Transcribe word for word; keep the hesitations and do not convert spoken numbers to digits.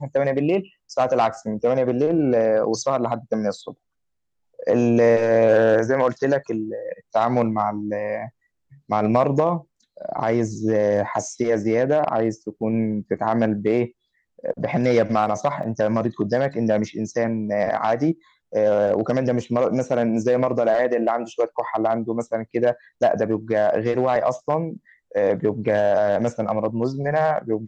تمانية بالليل، ساعات العكس من تمانية بالليل آه، والسهر لحد تمانية الصبح. ال- زي ما قلت لك ال- التعامل مع ال- مع المرضى عايز آه، حساسية زيادة، عايز تكون تتعامل ب بحنية، بمعنى صح انت مريض قدامك، انت مش انسان آه، عادي. آه، وكمان ده مش مر- مثلا زي مرضى العيادة اللي عنده شوية كحة، اللي عنده مثلا كده، لا ده بيبقى غير واعي اصلا. آه، بيبقى مثلا امراض مزمنة، بيبقى